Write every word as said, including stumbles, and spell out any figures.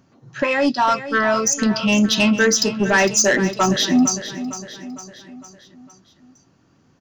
Prairie dog burrows contain chambers to provide certain functions.